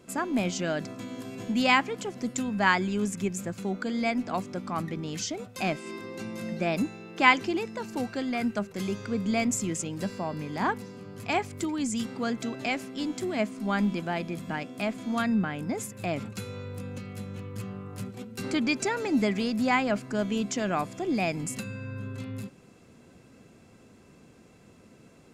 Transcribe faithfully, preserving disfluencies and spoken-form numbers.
are measured. The average of the two values gives the focal length of the combination F. Then, calculate the focal length of the liquid lens using the formula F two is equal to F into F one divided by F one minus F. To determine the radii of curvature of the lens,